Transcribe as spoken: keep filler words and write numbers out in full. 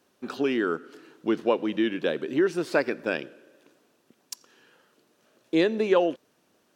clear with what we do today. But here's the second thing. In the Old